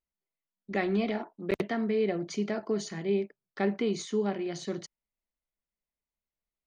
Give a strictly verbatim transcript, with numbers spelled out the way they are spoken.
Gainera, bertan behera utzitako sareek kalte izugarria sortzen dute.